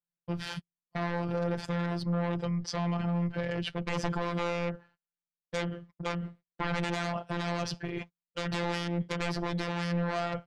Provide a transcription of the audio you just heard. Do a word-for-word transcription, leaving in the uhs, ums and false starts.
know that if there's more than it's on my homepage, but basically they're, they're, they're running an, L, an L S P. They're doing, they're basically doing what